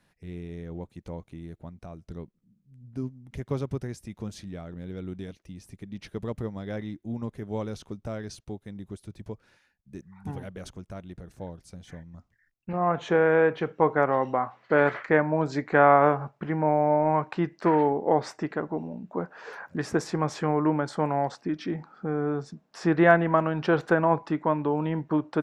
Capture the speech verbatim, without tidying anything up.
e walkie-talkie e quant'altro, do- che cosa potresti consigliarmi a livello di artisti? Che dici che proprio magari uno che vuole ascoltare spoken di questo tipo de- dovrebbe ascoltarli per forza, insomma. No, c'è c'è poca roba, perché musica primo acchito ostica comunque. Gli stessi massimo volume sono ostici, eh, si si rianimano in certe notti quando un input